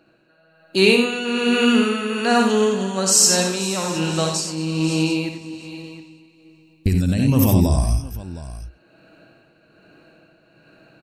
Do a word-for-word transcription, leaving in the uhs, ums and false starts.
إنه هو السميع البصير. In the name of Allah,